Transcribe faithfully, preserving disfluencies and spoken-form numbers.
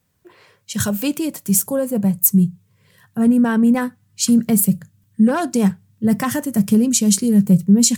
שחוויתי את התסכול הזה בעצמי. אבל אני מאמינה שאם עסק לא יודע לקחת את הכלים שיש לי לתת במשך